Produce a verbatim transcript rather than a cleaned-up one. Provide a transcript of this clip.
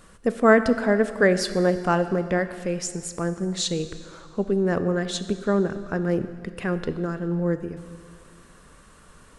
Therefore I took heart of grace when I thought of my dark face and spindling shape, hoping that when I should be grown up I might be counted not unworthy of